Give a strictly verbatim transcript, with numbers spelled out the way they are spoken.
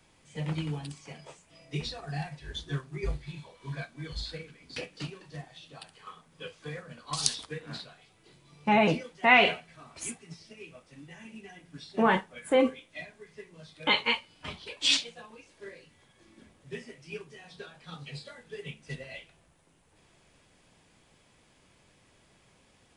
seventy-one cents. These aren't actors, they're real people who got real savings at deal dash dot com, the fair and honest bidding site. Hey, hey. You can save up to ninety-nine percent. What? Hurry, everything must go. Shipping is always free. Visit deal dash dot com and start bidding today.